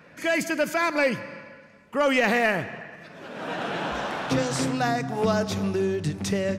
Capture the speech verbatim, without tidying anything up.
Case to the family, grow your hair. Just like watching the detective.